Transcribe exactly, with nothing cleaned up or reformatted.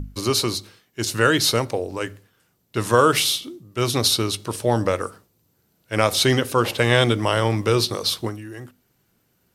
This is, it's very simple. Like, diverse businesses perform better. And I've seen it firsthand in my own business. When you